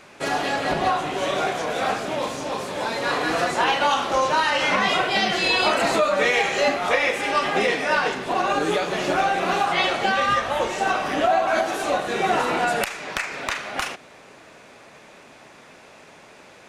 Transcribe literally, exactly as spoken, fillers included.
Dai Rotto, dai! Dai in piedi! Sì, sì, non piedi, dai!